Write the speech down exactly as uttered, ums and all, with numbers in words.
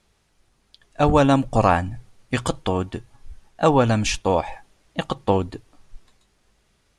Awal ameqqran iqeṭṭu-d, awal amecṭuḥ iqeṭṭu-d.